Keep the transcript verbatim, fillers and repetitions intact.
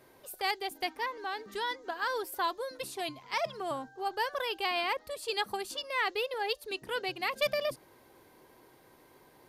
ئێستا دەستەکانمان جوان بە ئاو و سابوون بشۆین ئەلمۆ و بەم ڕێگایە تووشی نەخۆشی نابین و هیچ میکرۆبێک ناچێتە لە